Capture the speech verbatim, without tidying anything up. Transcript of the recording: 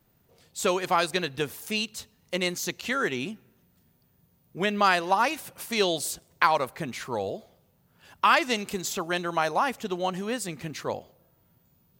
So if I was going to defeat an insecurity, when my life feels out of control, I then can surrender my life to the one who is in control.